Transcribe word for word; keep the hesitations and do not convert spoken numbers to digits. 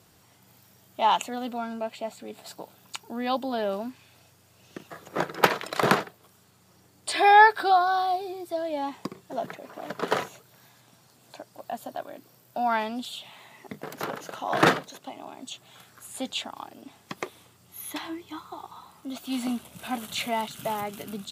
Yeah, it's a really boring book she has to read for school. Real Blue. Turquoise. Oh, yeah. I love turquoise. Turquoise. I said that weird. Orange. That's what it's called. Just plain orange. Citron. So, yeah. I'm just using part of the trash bag that the